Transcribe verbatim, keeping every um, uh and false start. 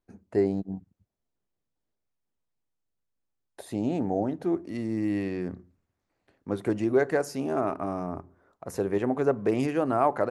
Tem, sim, muito. E mas o que eu digo é que assim a, a, a cerveja é uma coisa bem regional. Cada